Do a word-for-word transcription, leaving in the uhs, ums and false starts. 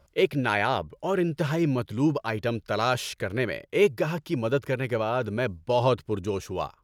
ایک نایاب اور انتہائی مطلوب آئٹم تلاش کرنے میں ایک گاہک کی مدد کرنے کے بعد میں بہت پرجوش ہوا۔